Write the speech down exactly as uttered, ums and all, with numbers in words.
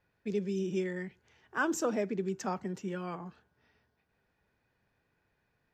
Happy to be here. I'm so happy to be talking to y'all.